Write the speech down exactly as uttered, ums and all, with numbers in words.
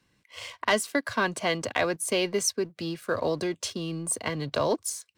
As for content, I would say this would be for older teens and adults.